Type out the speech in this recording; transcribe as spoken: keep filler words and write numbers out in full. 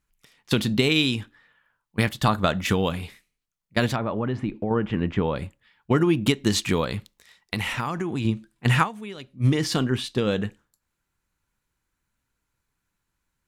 So today we have to talk about joy. We got to talk about what is the origin of joy. Where do we get this joy? And how do we, and how have we like misunderstood